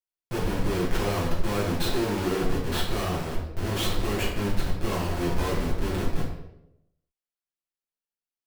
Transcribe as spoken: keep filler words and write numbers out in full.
Every cloud, bright and silver over the sky, was the first prince of God, the ardent vision.